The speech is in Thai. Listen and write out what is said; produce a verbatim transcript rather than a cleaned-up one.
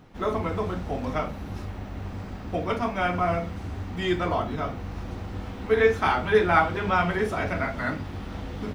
แล้วทำไมต้องเป็นผมครับผมก็ทำงานมาดีตลอดนี่ครับไม่ได้ขาดไม่ได้ลาไม่ได้มาไม่ได้สายขนาดนั้น